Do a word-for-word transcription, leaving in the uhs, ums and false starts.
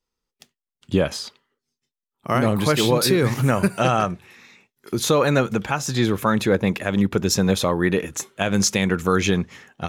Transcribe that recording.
Yes. All right. No, question well, two. No. Um, so in the, the passage he's referring to, I think, Evan, you put this in there, so I'll read it. It's Evan's standard version. Uh,